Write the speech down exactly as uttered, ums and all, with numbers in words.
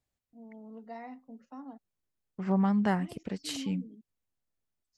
o lugar, como que fala? Vou mandar aqui pra ti.